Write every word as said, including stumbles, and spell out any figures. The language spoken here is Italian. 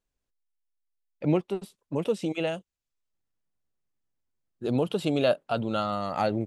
È molto s molto simile è molto simile ad una ad un